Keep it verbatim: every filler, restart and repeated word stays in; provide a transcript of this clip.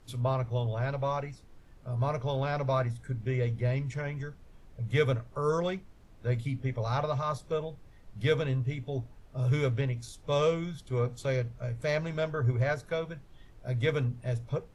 of monoclonal antibodies. Uh, monoclonal antibodies could be a game changer. Given early, they keep people out of the hospital. Given in people uh, who have been exposed to, a, say, a, a family member who has COVID, uh, given as